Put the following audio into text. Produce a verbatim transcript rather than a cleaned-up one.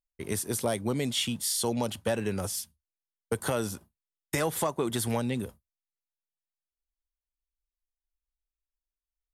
It's it's like women cheat so much better than us because they'll fuck with just one nigga.